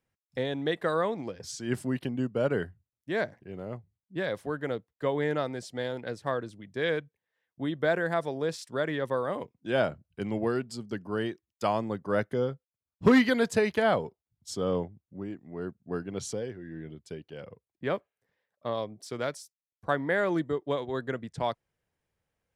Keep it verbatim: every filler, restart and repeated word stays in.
and make our own list. See if we can do better. Yeah. You know? Yeah, if we're going to go in on this man as hard as we did, we better have a list ready of our own. Yeah. In the words of the great Don LaGreca, who are you going to take out? So we, we're we're going to say who you're going to take out. Yep. Um. So that's primarily what we're going to be talking